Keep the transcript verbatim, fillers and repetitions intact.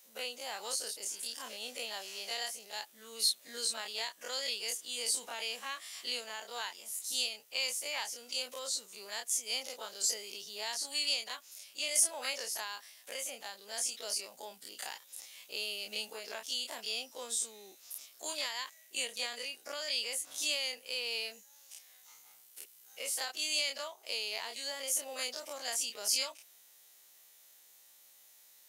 veinte de agosto específicamente en la vivienda de la señora Luz, Luz María Rodríguez y de su pareja Leonardo Arias, quien este hace un tiempo sufrió un accidente cuando se dirigía a su vivienda y en ese momento está presentando una situación complicada. Eh, me encuentro aquí también con su cuñada Irjandri Rodríguez, quien eh, está pidiendo eh, ayuda en ese momento por la situación.